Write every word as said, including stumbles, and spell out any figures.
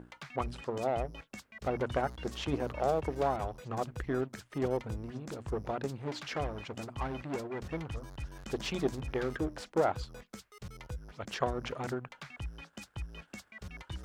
once for all, by the fact that she had all the while not appeared to feel the need of rebutting his charge of an idea within her that she didn't dare to express, a charge uttered